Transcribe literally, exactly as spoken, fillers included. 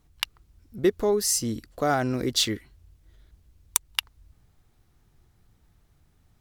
Bepɔw si kwae no ekyir.